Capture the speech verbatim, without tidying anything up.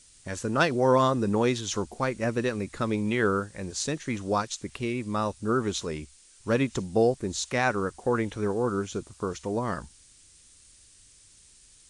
As the night wore on, the noises were quite evidently coming nearer, and the sentries watched the cave mouth nervously, ready to bolt and scatter according to their orders at the first alarm.